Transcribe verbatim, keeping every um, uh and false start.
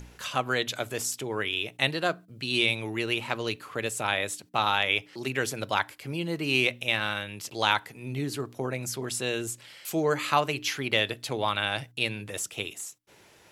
coverage of this story ended up being really heavily criticized by leaders in the Black community and Black news reporting sources for how they treated Tawana in this case.